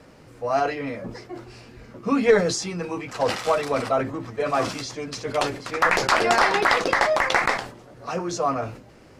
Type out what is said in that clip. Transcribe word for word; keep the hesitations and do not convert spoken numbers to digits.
Fly out of your hands. Who here has seen the movie called twenty-one about a group of M I T students took on the casino? Yeah. I was on a